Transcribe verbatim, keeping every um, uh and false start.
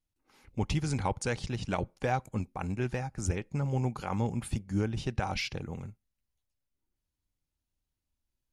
Motive sind hauptsächlich Laubwerk und Bandelwerk, seltener Monogramme und figürliche Darstellungen.